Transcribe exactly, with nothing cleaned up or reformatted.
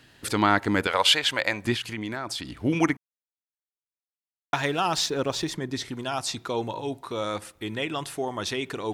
te maken met racisme en discriminatie. Hoe moet ik... Helaas, racisme en discriminatie komen ook uh, in Nederland voor, maar zeker ook